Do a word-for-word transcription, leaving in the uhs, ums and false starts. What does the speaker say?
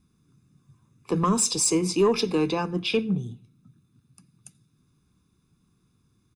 The master says you're to go down the chimney.